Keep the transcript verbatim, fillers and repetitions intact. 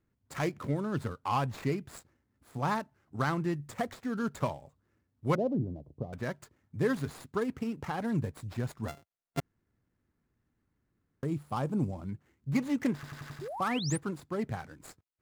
Tight corners or odd shapes? Flat, rounded, textured, or tall? Whatever your next project, there's a spray paint pattern that's just right. Spray five in one gives you five different spray patterns.